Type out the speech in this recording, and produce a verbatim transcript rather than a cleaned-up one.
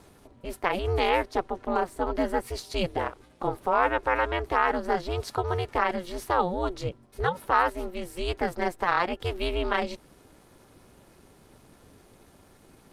Está inerte a população desassistida. Conforme a parlamentar, os agentes comunitários de saúde não fazem visitas nesta área que vivem mais de